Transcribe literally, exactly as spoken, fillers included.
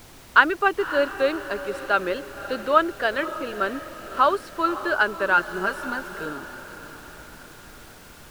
اَمہِ پتہٕ کٔر تٔمۍ أکِس تامل تہٕ دۄن کننڑ فلمن ہاؤس فُل تہٕ انترآتما ہَس منٛز کٲم۔